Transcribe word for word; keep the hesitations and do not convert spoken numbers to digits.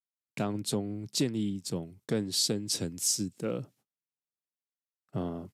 当中建立一种更深层次的呃